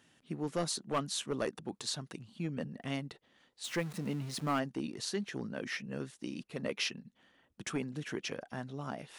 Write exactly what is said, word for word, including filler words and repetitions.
He will thus at once relate the book to something human and strengthen in his mind the essential notion of the connection between literature and life.